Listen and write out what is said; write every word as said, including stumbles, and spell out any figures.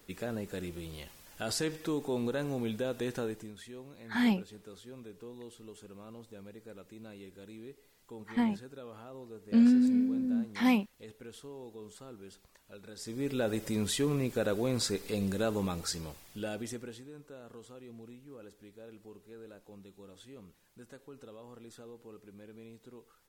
y caribeña. Acepto con gran humildad esta distinción en representación de todos los hermanos de América Latina y el Caribe con quienes he trabajado desde hace cincuenta años, expresó González al recibir la distinción nicaragüense en grado máximo. La vicepresidenta Rosario Murillo, al explicar el porqué de la condecoración, destacó el trabajo realizado por el primer ministro